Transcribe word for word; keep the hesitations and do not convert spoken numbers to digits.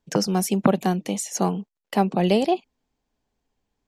más importantes son Campo Alegre,